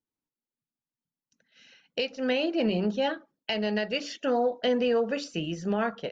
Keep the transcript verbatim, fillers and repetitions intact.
It's made in India and an additional in the overseas market.